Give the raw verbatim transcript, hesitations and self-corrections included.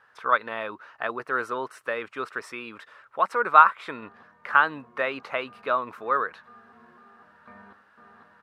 right now uh, with the results they've just received. What sort of action can they take going forward?